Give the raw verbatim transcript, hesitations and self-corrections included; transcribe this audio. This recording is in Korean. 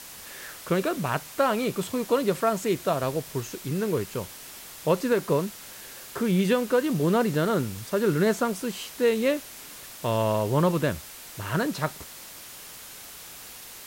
그러니까 마땅히 그 소유권은 이제 프랑스에 있다라고 볼 수 있는 거였죠. 어찌됐건 그 이전까지 모나리자는 사실 르네상스 시대의 어, 원 오브 댐 많은 작품